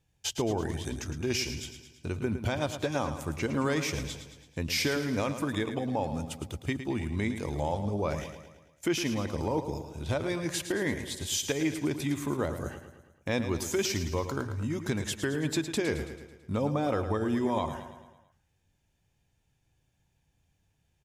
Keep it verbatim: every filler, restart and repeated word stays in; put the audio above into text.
Stories and traditions that have been passed down for generations, and sharing unforgettable moments with the people you meet along the way. Fishing like a local is having an experience that stays with you forever. And with Fishing Booker, you can experience it too, no matter where you are.